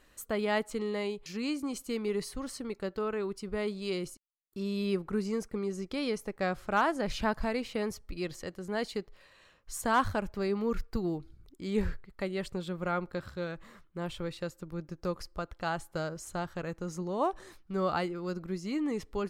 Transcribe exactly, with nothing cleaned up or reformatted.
самостоятельной жизни с теми ресурсами, которые у тебя есть. И в грузинском языке есть такая фраза «шакари шен спирс», это значит «сахар твоему рту». И, конечно же, в рамках нашего сейчас-то будет детокс-подкаста «Сахар — это зло», но вот грузины используют